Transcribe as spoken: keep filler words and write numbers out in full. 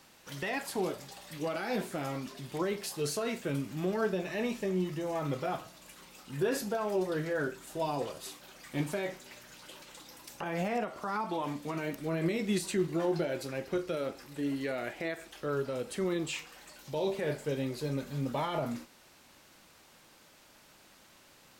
That's what, what I have found breaks the siphon more than anything you do on the bell. This bell over here, flawless. In fact, I had a problem when I when I made these two grow beds and I put the the uh, half or the two inch bulkhead fittings in the, in the bottom.